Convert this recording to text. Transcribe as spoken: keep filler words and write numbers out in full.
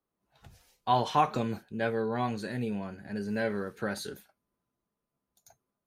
Al-Hakam never wrongs anyone and is never oppressive.